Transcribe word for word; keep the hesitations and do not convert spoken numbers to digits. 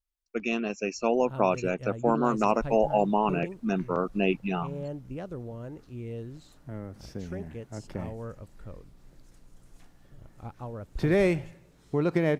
began as a solo project of uh, former Nautical Almanac member Nate Young. And the other one is oh, uh, Trinket's okay. Hour of Code. Uh, hour of Today, we're looking at